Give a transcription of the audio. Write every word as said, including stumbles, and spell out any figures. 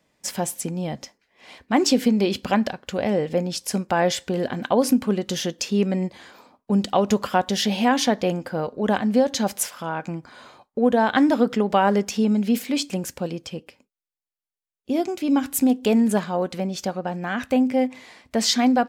fasziniert. Manche finde ich brandaktuell, wenn ich zum Beispiel an außenpolitische Themen und autokratische Herrscher denke oder an Wirtschaftsfragen oder andere globale Themen wie Flüchtlingspolitik. Irgendwie macht's mir Gänsehaut, wenn ich darüber nachdenke, dass scheinbar